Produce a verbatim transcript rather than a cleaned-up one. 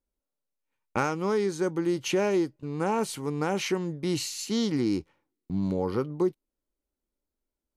Оно изобличает нас в нашем бессилии, может быть,